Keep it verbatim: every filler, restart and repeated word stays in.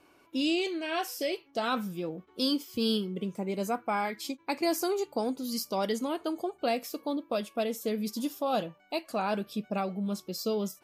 inaceitável. Enfim, brincadeiras à parte, a criação de contos e histórias não é tão complexo quanto pode parecer visto de fora. É claro que para algumas pessoas